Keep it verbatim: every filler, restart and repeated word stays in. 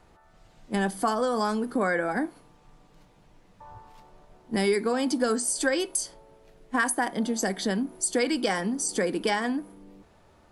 You're gonna follow along the corridor. Now you're going to go straight past that intersection, straight again, straight again,